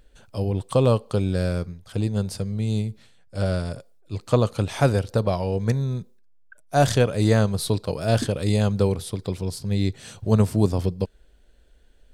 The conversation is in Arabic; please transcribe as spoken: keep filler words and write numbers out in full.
أو القلق خلينا نسميه القلق الحذر تبعه من آخر أيام السلطة وآخر أيام دور السلطة الفلسطينية ونفوذها في الضغط.